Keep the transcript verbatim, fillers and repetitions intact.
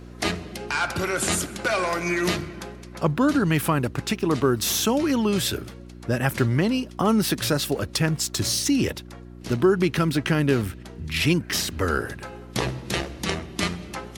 I put a spell on you. A birder may find a particular bird so elusive that after many unsuccessful attempts to see it, the bird becomes a kind of jinx bird.